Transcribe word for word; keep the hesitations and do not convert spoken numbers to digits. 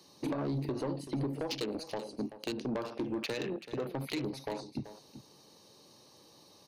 Etwaige sonstige Vorstellungskosten sind zum Beispiel Hotel- oder Verpflegungskosten.